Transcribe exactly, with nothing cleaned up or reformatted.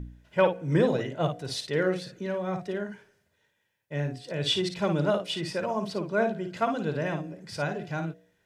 help Millie up the stairs, you know, out there. And as she's coming up, she said, oh, I'm so glad to be coming today. I'm excited, kind of